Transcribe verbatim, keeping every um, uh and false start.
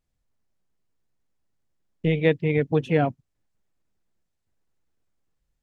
ठीक है ठीक है, पूछिए आप।